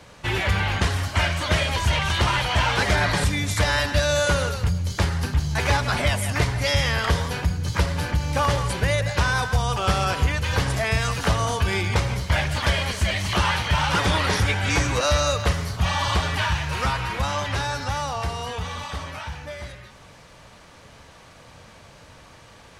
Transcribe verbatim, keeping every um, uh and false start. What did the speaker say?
I got my shoes shined up, I got my hair slicked down, 'cause baby I wanna hit the town for me. I wanna shake you up all night, rock you all night long.